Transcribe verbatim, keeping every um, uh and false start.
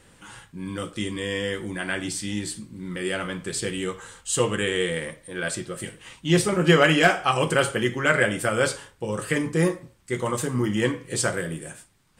no tiene un análisis medianamente serio sobre la situación. Y esto nos llevaría a otras películas realizadas por gente que conoce muy bien esa realidad.